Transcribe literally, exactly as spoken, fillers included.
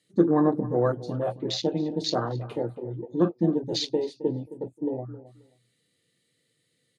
The one of the boards, and after setting it aside carefully, looked into the space beneath the floor.